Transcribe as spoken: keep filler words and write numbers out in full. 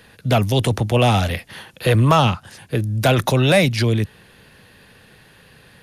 dal voto popolare, eh, ma eh, dal collegio elettorale